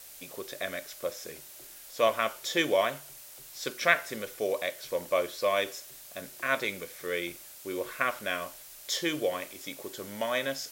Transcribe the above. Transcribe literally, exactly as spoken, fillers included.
equal to mx plus c. So I'll have two y, subtracting the four x from both sides and adding the three, we will have now two y is equal to minus